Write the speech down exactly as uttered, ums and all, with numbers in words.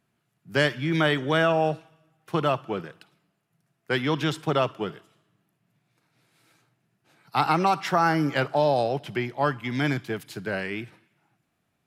that you may well put up with it, that you'll just put up with it. I'm not trying at all to be argumentative today,